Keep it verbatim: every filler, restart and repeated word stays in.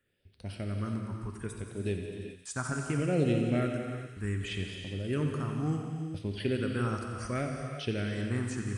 ככה למדנו בפודקאסט הקודם. שני החלקים הללו נלמד בהמשך. אבל היום כאמור אנחנו נתחיל לדבר על התקופה של הימים של